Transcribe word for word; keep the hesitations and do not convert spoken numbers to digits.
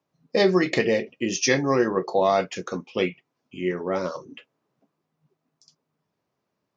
Every cadet is generally required to complete year-round.